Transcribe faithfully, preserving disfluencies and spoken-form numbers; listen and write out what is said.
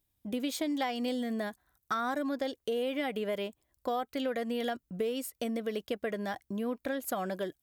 division ലൈനിൽ നിന്ന് ആറ് മുതൽ ഏഴ് അടി വരെ കോർട്ടിലുടനീളം ബേസ് എന്ന് വിളിക്കപ്പെടുന്ന ന്യൂട്രൽ സോണുകൾ